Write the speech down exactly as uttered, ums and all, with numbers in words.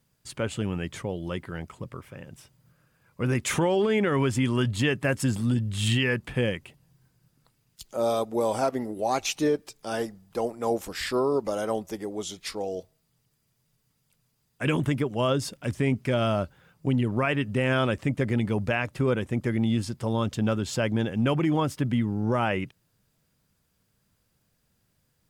especially when they troll Laker and Clipper fans. Were they trolling, or was he legit? That's his legit pick. Uh, well, having watched it, I don't know for sure, but I don't think it was a troll. I don't think it was. I think uh, when you write it down, I think they're going to go back to it. I think they're going to use it to launch another segment, and nobody wants to be right.